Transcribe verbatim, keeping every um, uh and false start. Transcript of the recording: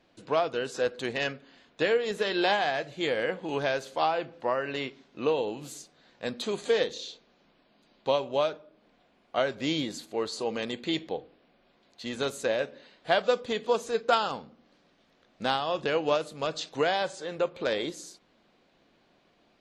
brother said to him, "There is a lad here who has five barley loaves and two fish. But what are these for so many people?" Jesus said, "Have the people sit down." Now there was much grass in the place,